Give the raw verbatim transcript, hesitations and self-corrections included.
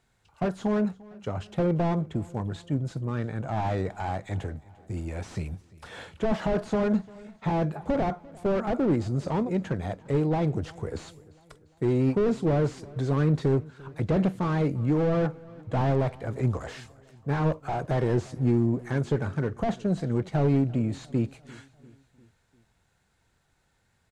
Hartshorn, Josh Tenenbaum, two former students of mine, and I uh, entered the uh, scene. Josh Hartshorn had put up, for other reasons, on the internet a language quiz. The quiz was designed to identify your dialect of English. Now, uh, that is, you answered one hundred questions and it would tell you, do you speak